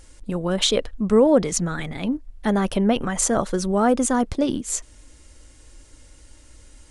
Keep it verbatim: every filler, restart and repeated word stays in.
Your worship, broad is my name, and I can make myself as wide as I please.